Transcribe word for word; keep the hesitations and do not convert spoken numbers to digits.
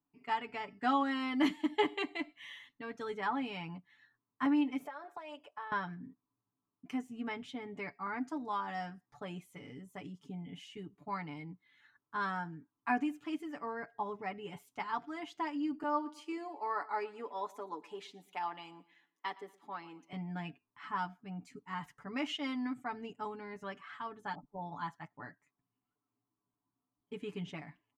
Gotta get going. No dilly-dallying. I mean, it sounds like, um, because you mentioned there aren't a lot of places that you can shoot porn in. Um, are these places are already established that you go to, or are you also location scouting at this point and like having to ask permission from the owners? Like, how does that whole aspect work? If you can share.